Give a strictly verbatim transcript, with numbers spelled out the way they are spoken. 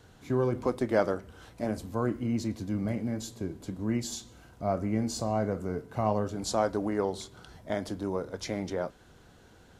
purely put together, and it's very easy to do maintenance, to, to grease uh, the inside of the collars, inside the wheels, and to do a, a change out.